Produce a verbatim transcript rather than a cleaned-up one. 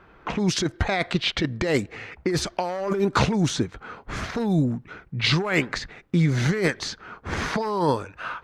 Inclusive package today. It's all inclusive. Food, drinks, events, fun,